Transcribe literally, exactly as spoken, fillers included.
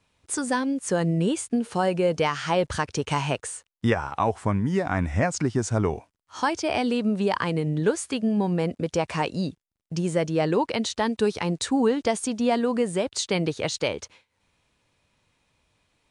zusammen zur nächsten Folge der Heilpraktiker-Hacks. Ja, auch von mir ein herzliches Hallo. Heute erleben wir einen lustigen Moment mit der K I. Dieser Dialog entstand durch ein Tool, das die Dialoge selbstständig erstellt.